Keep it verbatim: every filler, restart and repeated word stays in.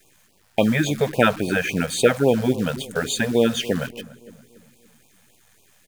A musical composition of several movements for a single instrument.